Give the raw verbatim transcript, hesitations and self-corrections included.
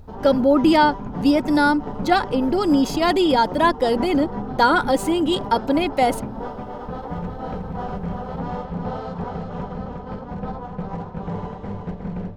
Cambodia, Vietnam जां Indonesia दी यात्रा करदे न तां असें गी अपने पैसे